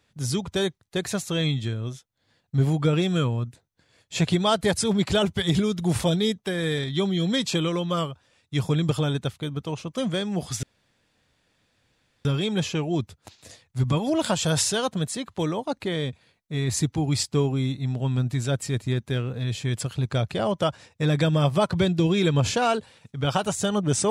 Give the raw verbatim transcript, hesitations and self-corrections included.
זוג טקסס ריינג'רס, מבוגרים מאוד, שכמעט יצאו מכלל פעילות גופנית אה, יומיומית, שלא לומר, יכולים בכלל לתפקד בתור שוטרים, והם מוחזרים לשירות. וברור לך שהסרט מציג פה לא רק אה, אה, סיפור היסטורי עם רומנטיזציית יתר אה, שצריך לקעקע אותה, אלא גם מאבק בין דורי, למשל, באחת הסצנות בסוף,